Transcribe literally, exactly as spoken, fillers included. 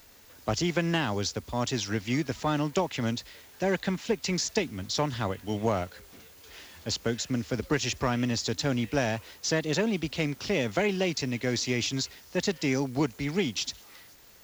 But even now, as the parties review the final document, there are conflicting statements on how it will work. A spokesman for the British Prime Minister, Tony Blair, said it only became clear very late in negotiations that a deal would be reached.